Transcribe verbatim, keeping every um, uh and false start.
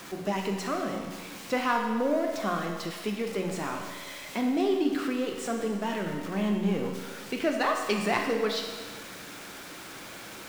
back in time, to have more time to figure things out and maybe create something better and brand new, because that's exactly what she